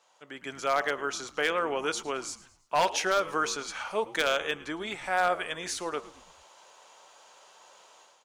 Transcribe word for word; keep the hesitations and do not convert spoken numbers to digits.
It'll be Gonzaga versus Baylor. Well, this was Ultra versus Hoka. And do we have any sort of